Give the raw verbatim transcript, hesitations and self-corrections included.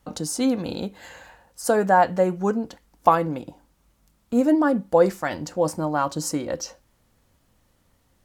to see me so that they wouldn't find me. Even my boyfriend wasn't allowed to see it.